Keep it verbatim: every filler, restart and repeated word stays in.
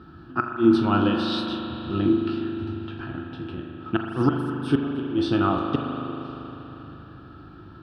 add into my list, link to parent ticket. Now for reference, we're saying our